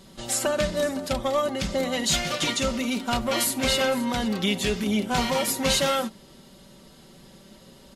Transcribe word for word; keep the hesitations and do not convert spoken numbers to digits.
سر امتحان عشق گیج و بی حواس میشم، من گیج و بی حواس میشم.